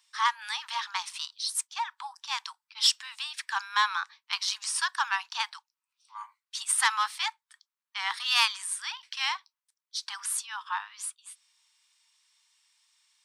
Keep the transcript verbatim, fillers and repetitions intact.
ramener vers ma fille. Je dis, quel beau cadeau que je peux vivre comme maman. Fait que j'ai vu ça comme un cadeau. Wow. Puis ça m'a fait euh, réaliser que j'étais aussi heureuse ici.